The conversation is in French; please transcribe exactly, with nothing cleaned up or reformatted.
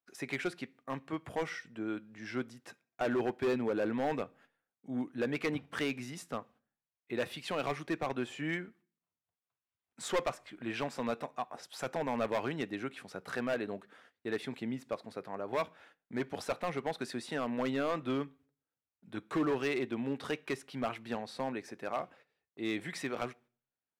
c'est quelque chose qui est un peu proche de, du jeu dit à l'européenne ou à l'allemande, où la mécanique préexiste et la fiction est rajoutée par-dessus, soit parce que les gens s'en attendent, s'attendent à en avoir une, il y a des jeux qui font ça très mal et donc il y a la fiction qui est mise parce qu'on s'attend à l'avoir, mais pour certains je pense que c'est aussi un moyen de, de colorer et de montrer qu'est-ce qui marche bien ensemble, et cetera. Et vu que c'est